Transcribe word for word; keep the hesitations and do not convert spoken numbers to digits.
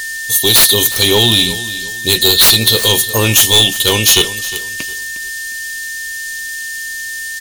west of Kaioli, near the centre of Orangeville Township.